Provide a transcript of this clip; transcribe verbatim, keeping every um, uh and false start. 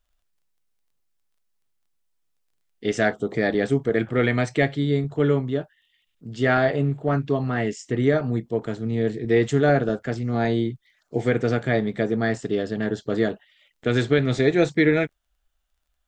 Exacto, quedaría súper. El problema es que aquí en Colombia, ya en cuanto a maestría, muy pocas universidades, de hecho, la verdad, casi no hay ofertas académicas de maestrías en aeroespacial. Entonces, pues no sé, yo aspiro en,